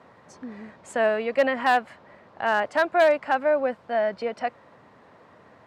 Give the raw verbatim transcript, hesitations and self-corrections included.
Mm-hmm. So you're going to have a temporary cover with the geotech